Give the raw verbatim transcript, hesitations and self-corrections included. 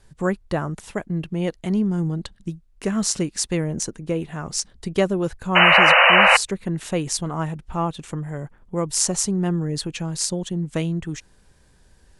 Breakdown threatened me at any moment. The ghastly experience at the gatehouse, together with Carnetta's grief-stricken face when I had parted from her, were obsessing memories which I sought in vain to